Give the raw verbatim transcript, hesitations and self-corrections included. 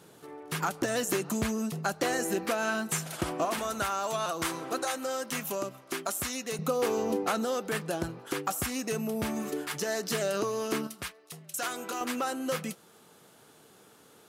I test the good, I test the bad. I'm on now, but I no give up. I see they go, I no break down. I see they move, J J oh. Sangam man no be